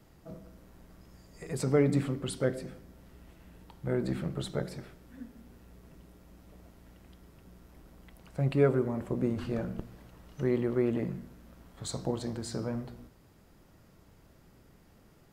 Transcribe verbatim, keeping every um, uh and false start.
It's a very different perspective. Very different perspective. Thank you everyone for being here. Really, really, for supporting this event.